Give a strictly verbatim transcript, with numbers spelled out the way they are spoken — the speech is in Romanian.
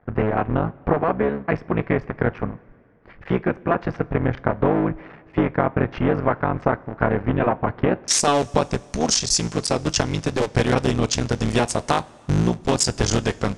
de iarnă, probabil ai spune că este Crăciunul. Fie că îți place să primești cadouri, fie că apreciezi vacanța cu care vine la pachet, sau poate pur și simplu îți aduci aminte de o perioadă inocentă din viața ta, nu poți să te judec pentru